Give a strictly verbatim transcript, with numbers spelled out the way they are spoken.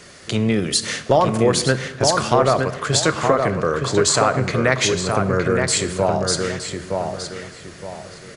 News. Law enforcement has caught up with Krista Kruckenberg, who was sought in connection with the murder in Sioux Falls.